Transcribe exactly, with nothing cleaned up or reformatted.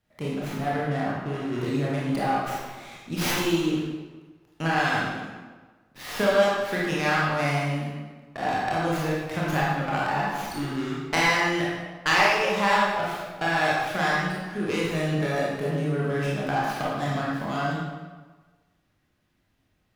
They must never know that you have any doubts. You see, um, Philip freaking out when uh, Elizabeth comes at him about S. Mm-hmm. And I have a, a friend who is in the, the newer version of S called Landmark Forum.